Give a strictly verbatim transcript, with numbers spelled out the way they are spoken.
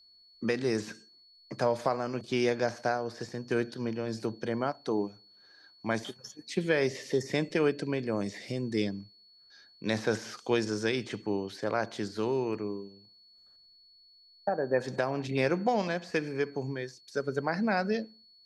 Beleza. Eu tava falando que ia gastar os sessenta e oito milhões do prêmio à toa. Mas se você tiver esses sessenta e oito milhões rendendo nessas coisas aí, tipo, sei lá, tesouro, cara, deve dar um dinheiro bom, né? Pra você viver por mês. Não precisa fazer mais nada.